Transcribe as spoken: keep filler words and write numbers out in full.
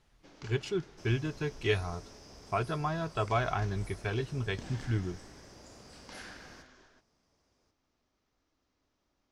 Ritschl bildete Gerhard Faltermeyer dabei einen gefährlichen rechten Flügel.